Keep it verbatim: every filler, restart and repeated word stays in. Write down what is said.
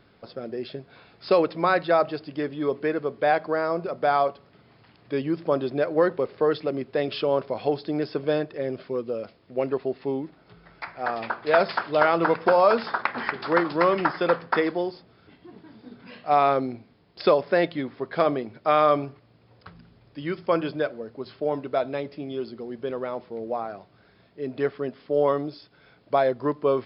Foundation. So it's my job just to give you a bit of a background about the Youth Funders Network, but first let me thank Sean for hosting this event and for the wonderful food. Uh, yes, a round of applause. It's a great room. You set up the tables. Um, so thank you for coming. Um, the Youth Funders Network was formed about nineteen years ago. We've been around for a while in different forms by a group of